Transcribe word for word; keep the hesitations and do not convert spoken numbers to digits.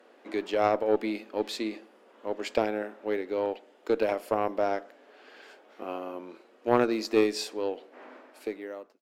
Good job, Obi, Opsi, Obersteiner. Way to go. Good to have Fromm back. Um, one of these days we'll figure out